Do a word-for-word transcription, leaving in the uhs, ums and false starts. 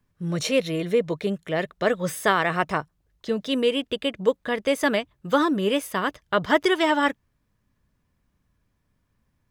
मुझे railway booking clerk पर गुस्सा आ रहा था क्योंकि मेरी टिकट बुक करते समय वह मेरे साथ अभद्र व्यवहार